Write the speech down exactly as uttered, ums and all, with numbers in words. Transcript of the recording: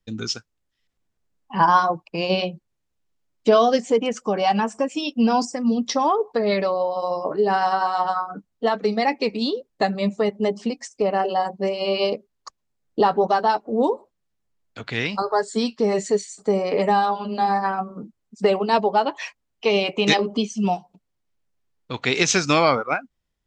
de esa. Ah, ok. Yo de series coreanas casi no sé mucho, pero la, la primera que vi también fue Netflix, que era la de la abogada Wu, Ok, algo así, que es este, era una de una abogada que tiene Eh, autismo. ok, esa es nueva, ¿verdad?